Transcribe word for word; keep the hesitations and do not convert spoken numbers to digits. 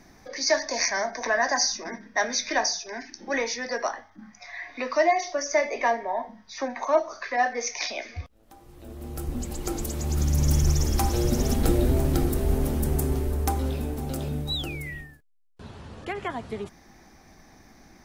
Plusieurs terrains pour la natation, la musculation ou les jeux de balle. Le collège possède également son propre club d'escrime. Quelle caractéristique